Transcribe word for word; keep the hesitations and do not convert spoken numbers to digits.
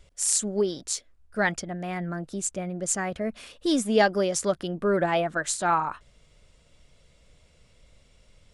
"Sweet," grunted a man-monkey standing beside her. "He's the ugliest-looking brute I ever saw."